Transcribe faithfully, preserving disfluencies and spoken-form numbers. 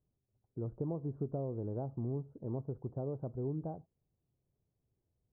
Los que hemos disfrutado del Erasmus hemos escuchado esa pregunta